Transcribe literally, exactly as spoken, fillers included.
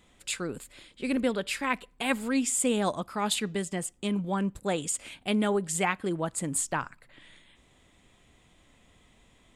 truth. You're going to be able to track every sale across your business in one place and know exactly what's in stock.